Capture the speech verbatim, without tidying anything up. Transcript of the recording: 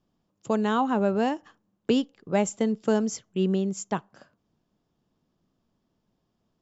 For now, however, big Western firms remain stuck.